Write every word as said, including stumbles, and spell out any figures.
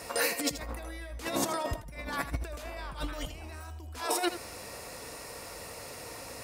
Dice que vive bien solo para que la gente vea. Cuando llegas a tu casa